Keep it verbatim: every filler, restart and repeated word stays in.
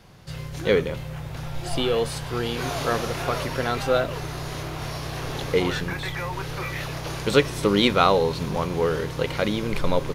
Yeah, we do. Seal Stream, wherever the fuck you pronounce that. Asians. There's like three vowels in one word. Like, how do you even come up with